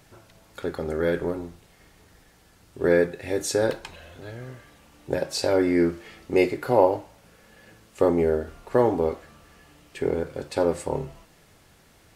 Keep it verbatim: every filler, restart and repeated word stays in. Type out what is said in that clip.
Click on the red one, red headset there. That's how you make a call from your Chromebook to a, a telephone.